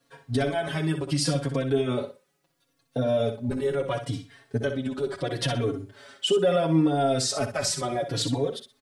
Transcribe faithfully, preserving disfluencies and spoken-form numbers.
jangan hanya berkisar kepada Uh, bendera parti tetapi juga kepada calon. So dalam uh, atas semangat tersebut,